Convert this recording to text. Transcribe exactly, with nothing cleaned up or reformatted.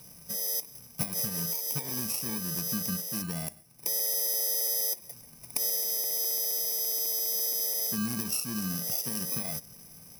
Okay, totally shorted if you can see that. The needle's shooting it straight across.